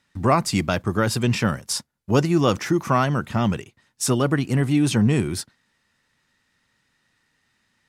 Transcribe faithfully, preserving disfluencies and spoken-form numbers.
Brought to you by Progressive Insurance. Whether you love true crime or comedy, celebrity interviews or news,